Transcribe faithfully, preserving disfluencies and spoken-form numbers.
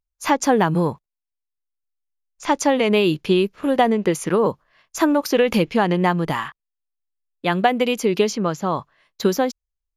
사철나무. 사철 내내 잎이 푸르다는 뜻으로 상록수를 대표하는 나무다. 양반들이 즐겨 심어서 조선